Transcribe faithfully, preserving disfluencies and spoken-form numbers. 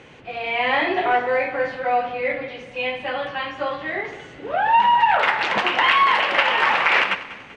And our very first row here, would you stand, Celadon soldiers? Woo!